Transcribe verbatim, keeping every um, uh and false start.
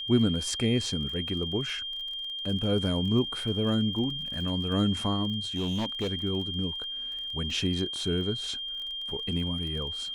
Women are scarce in the regular bush, and though they'll milk for their own good and on their own farms, you'll not get a girl to milk when she's at service for anybody else.